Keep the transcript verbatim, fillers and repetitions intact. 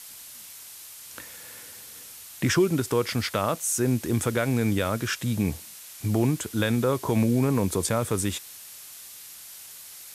Die Schulden des deutschen Staats sind im vergangenen Jahr gestiegen. Bund, Länder, Kommunen und Sozialversicherungen